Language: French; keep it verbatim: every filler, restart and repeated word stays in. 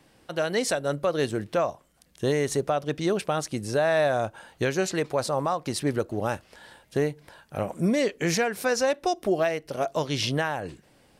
À un moment donné, ça ne donne pas de résultat. C'est Padre Pio, je pense, qui disait euh, il y a juste les poissons morts qui suivent le courant. Alors, mais je le faisais pas pour être original.